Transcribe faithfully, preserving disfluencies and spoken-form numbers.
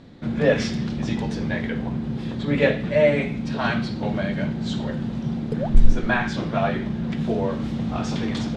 This is equal to negative one. So we get A times omega squared. This is the maximum value for uh, something in